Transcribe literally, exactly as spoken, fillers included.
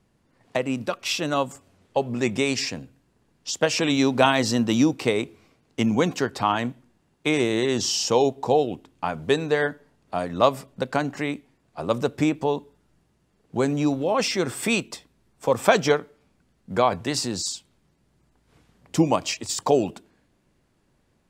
a reduction of obligation, especially you guys in the U K, in wintertime, it is so cold. I've been there. I love the country. I love the people. When you wash your feet for Fajr, God, this is too much. It's cold.